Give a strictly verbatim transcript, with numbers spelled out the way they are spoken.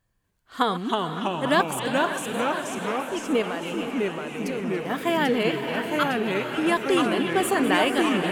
ہم رقص رقص رقص سیکھنے والے ہیں جو میرا خیال ہے یقیناً پسند آئے گا۔